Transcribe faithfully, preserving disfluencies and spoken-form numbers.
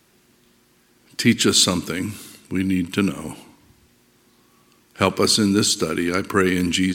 Teach us something we need to know. Help us in this study, I pray in Jesus' name.